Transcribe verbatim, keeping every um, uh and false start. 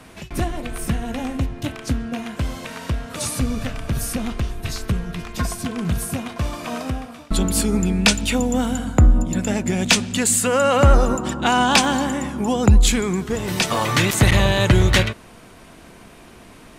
다른 사람 있겠지만 수가 없어 다시 돌이킬 순 없어 어. 좀 숨이 막혀와 이러다가 죽겠어 I want you babe 어느새 하루가